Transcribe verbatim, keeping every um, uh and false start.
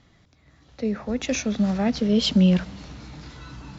ты хочешь узнавать весь мир